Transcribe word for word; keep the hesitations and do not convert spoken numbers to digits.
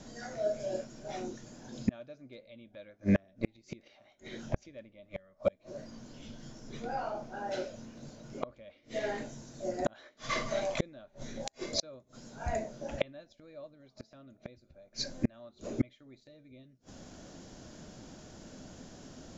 Now it doesn't get any better than that. Did you see that? Let's see that again here real quick. Okay. Uh, good enough. So, and that's really all there is to sound and face effects. Now let's make sure we save again.